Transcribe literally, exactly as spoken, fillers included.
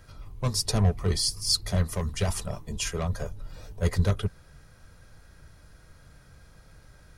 Once Tamil priests came from Jaffna in Sri Lanka, they conducted